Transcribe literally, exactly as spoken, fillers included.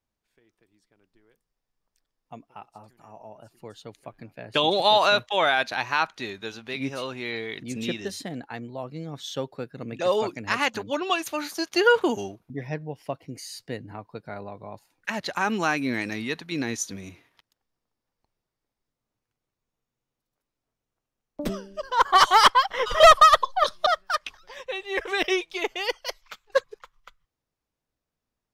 faith that he's gonna do it. Um, I'll, I'll, I'll all F four so fucking fast. Don't all F four, Atch. I have to. There's a big you hill here. It's you needed. Chip this in. I'm logging off so quick it'll make no, your fucking head Atch, spin. What am I supposed to do? Your head will fucking spin how quick I log off. Atch, I'm lagging right now. You have to be nice to me. And you make it.